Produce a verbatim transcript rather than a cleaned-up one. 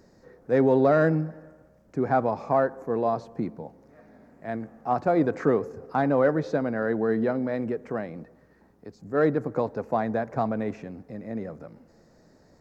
They will learn to have a heart for lost people. And I'll tell you the truth. I know every seminary where young men get trained. It's very difficult to find that combination in any of them.